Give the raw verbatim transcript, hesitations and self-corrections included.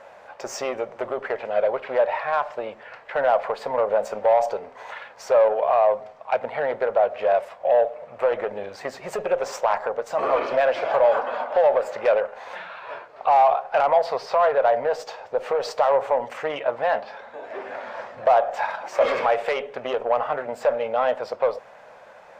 to see the, the group here tonight. I wish we had half the turnout for similar events in Boston. So uh, I've been hearing a bit about Jeff, all very good news. He's, he's a bit of a slacker, but somehow he's managed to put all, pull all this together. Uh, and I'm also sorry that I missed the first styrofoam-free event, but such is my fate to be at one hundred seventy-ninth as opposed